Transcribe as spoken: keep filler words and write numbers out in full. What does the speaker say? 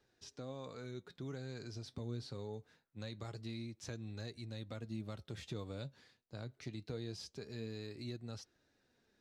To, które zespoły są najbardziej cenne i najbardziej wartościowe, tak? Czyli to jest jedna z